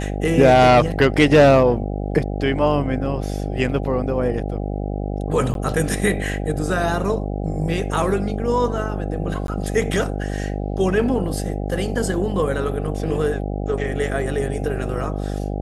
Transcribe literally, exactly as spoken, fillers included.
Eh, Ya, tenía- creo que ya estoy más o menos viendo por dónde va a ir esto. Bueno, atente. Entonces agarro, me abro el microondas, metemos la manteca, ponemos, no sé, treinta segundos, era lo que, no, Sí. no- lo que le había leído en internet, ¿verdad?